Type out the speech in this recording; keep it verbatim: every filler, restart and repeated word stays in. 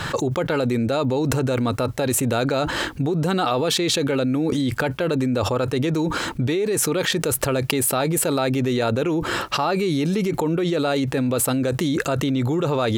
ಉಪಟಳದಿಂದ ಬೌದ್ಧ ಧರ್ಮ ತತ್ತರಿಸಿದಾಗ ಬುದ್ಧನ ಅವಶೇಷಗಳನ್ನು ಈ ಕಟ್ಟಡದಿಂದ ಹೊರತೆಗೆದು ಬೇರೆ ಸುರಕ್ಷಿತ ಸ್ಥಳಕ್ಕೆ ಸಾಗಿಸಲಾಗಿದೆಯಾದರೂ ಹಾಗೆ ಎಲ್ಲಿಗೆ ಕೊಂಡೊಯ್ಯಲಾಯಿತೆಂಬ ಸಂಗತಿ ಅತಿ ನಿಗೂಢವಾಗಿದೆ.